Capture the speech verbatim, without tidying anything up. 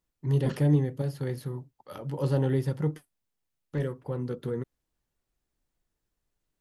Mira que a mí me pasó eso, ah, o sea, no lo hice a propósito, pero cuando tuve